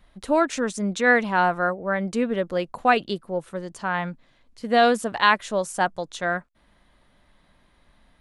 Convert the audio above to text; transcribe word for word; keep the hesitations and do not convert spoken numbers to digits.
The tortures endured, however, were indubitably quite equal for the time to those of actual sepulture.